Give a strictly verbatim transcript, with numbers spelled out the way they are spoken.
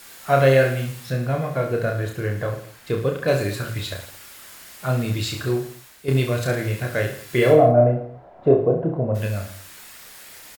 आदायारनि जोंगा-मागा गोदान रेस्टुरेन्टआव जोबोद गाज्रि सार्भिसआ। आंनि बिसिखौ एनिभार्सारिनि थाखाय बेयाव लांनानै जोबोद दुखु मोनदों आं।